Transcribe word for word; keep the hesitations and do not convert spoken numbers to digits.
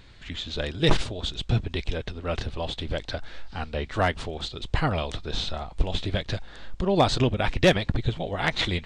produces a lift force that's perpendicular to the relative velocity vector and a drag force that's parallel to this uh, velocity vector. But all that's a little bit academic, because what we're actually